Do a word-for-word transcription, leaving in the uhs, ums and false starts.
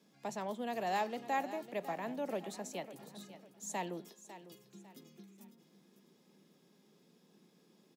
Pasamos una agradable tarde preparando rollos asiáticos. Salud.